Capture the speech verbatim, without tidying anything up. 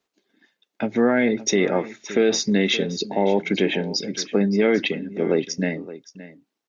A variety of First Nations oral traditions explain the origin of the lake's name.